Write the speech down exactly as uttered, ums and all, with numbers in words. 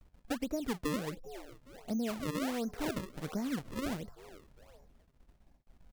They began to dig, and they are holding their own target for the ground cleared.